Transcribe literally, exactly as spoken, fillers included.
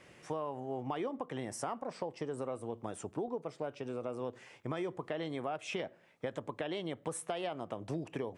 В, в моем поколении сам прошел через развод, моя супруга прошла через развод, и мое поколение вообще, это поколение постоянно там двух-трех